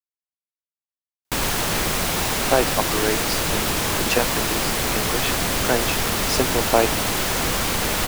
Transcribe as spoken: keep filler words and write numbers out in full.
Site operates in the Japanese, English, French simplified